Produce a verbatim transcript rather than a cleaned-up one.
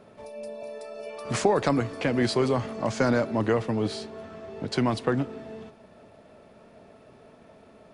Before I come to Camp Biggest Loser, I found out my girlfriend was two months pregnant.